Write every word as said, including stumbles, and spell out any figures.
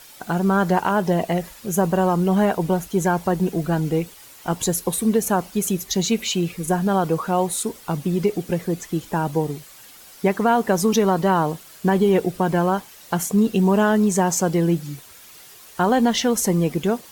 Armáda A D F zabrala mnohé oblasti západní Ugandy a přes osmdesát tisíc přeživších zahnala do chaosu a bídy uprchlických táborů. Jak válka zuřila dál, naděje upadala a s ní i morální zásady lidí. Ale našel se někdo,